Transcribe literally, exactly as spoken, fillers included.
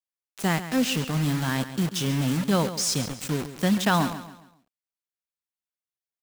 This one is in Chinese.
在二十多年来一直没有显著增长。